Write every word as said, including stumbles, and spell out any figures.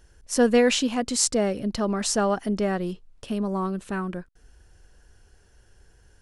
So there she had to stay until Marcella and Daddy came along and found her.